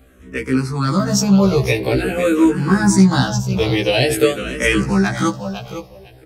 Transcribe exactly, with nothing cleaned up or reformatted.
de que los jugadores se involucren con el juego más y más. Debido a esto, el Holacrop